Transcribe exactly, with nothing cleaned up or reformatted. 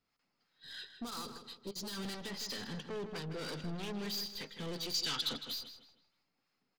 Mark is now an investor and board member of numerous technology startups.